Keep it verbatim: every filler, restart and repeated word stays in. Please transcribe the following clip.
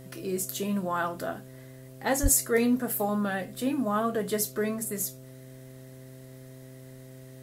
is Gene Wilder. As a screen performer, Gene Wilder just brings this